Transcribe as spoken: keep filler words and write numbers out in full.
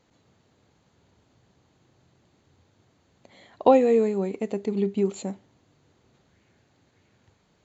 ой ой ой ой это ты влюбился